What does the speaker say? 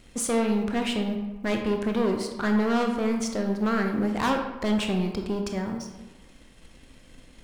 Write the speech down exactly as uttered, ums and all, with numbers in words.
necessary impression might be produced on Noel Vanstone's mind without venturing into details.